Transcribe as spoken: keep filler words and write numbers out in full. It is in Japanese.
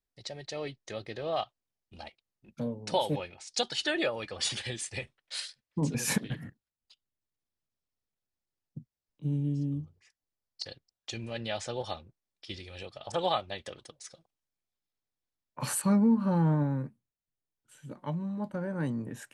めちゃめちゃ多いってわけではないとは思います。ちょっと人よりは多いかもしれないですね。そうですね。えー、じゃあ、順番に朝ごはん聞いていきましょうか。朝ごはん何食べたんですか？朝ごはん、あんま食べないんです